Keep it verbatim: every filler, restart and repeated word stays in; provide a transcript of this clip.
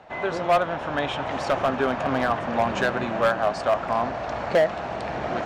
There's a lot of information from stuff I'm doing coming out from longevity warehouse dot com. Okay.